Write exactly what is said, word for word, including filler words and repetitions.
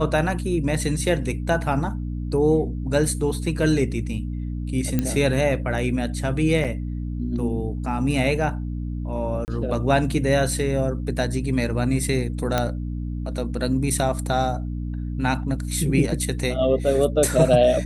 होता है ना कि मैं सिंसियर दिखता था ना, तो गर्ल्स दोस्ती कर लेती थी कि अच्छा। सिंसियर है, पढ़ाई में अच्छा भी है, हम्म। तो काम ही आएगा। और अच्छा। भगवान की दया से और पिताजी की मेहरबानी से थोड़ा मतलब रंग भी साफ था, नाक नक्श भी अच्छे थे। हाँ वो तो वो तो खैर तो है।